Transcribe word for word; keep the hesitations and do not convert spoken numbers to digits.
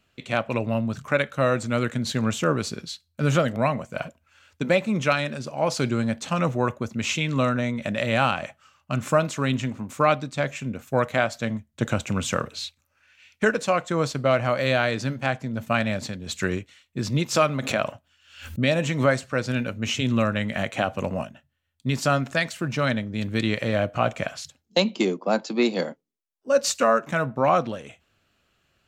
Capital One with credit cards and other consumer services, and there's nothing wrong with that. The banking giant is also doing a ton of work with machine learning and A I on fronts ranging from fraud detection to forecasting to customer service. Here to talk to us about how A I is impacting the finance industry is Nitzan Mikkel, Managing Vice President of Machine Learning at Capital One. Nitzan, thanks for joining the NVIDIA A I podcast. Thank you. Glad to be here. Let's start kind of broadly.